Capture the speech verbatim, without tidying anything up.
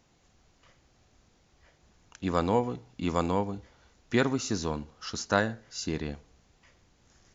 ивановы ивановы первый сезон шестая серия